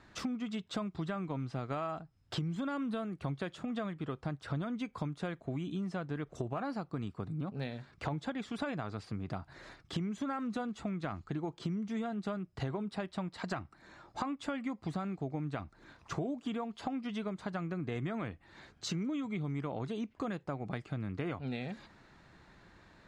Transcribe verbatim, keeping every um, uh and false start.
충주지청 부장검사가 김수남 전 경찰총장을 비롯한 전현직 검찰 고위 인사들을 고발한 사건이 있거든요. 네. 경찰이 수사에 나섰습니다. 김수남 전 총장, 그리고 김주현 전 대검찰청 차장, 황철규 부산고검장, 조기룡 청주지검 차장 등 네 명을 직무유기 혐의로 어제 입건했다고 밝혔는데요. 네.